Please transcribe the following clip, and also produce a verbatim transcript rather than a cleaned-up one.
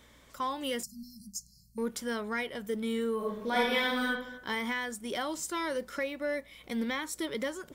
column. You guys can it's over to the right of the new light ammo. Uh, it has the L-Star, the Kraber, and the Mastiff. It doesn't